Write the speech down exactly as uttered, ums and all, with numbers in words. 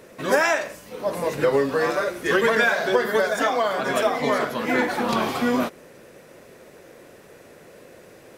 Matt! Y'all want to bring it back? Yeah, bring it back. Bring it back. Rewind.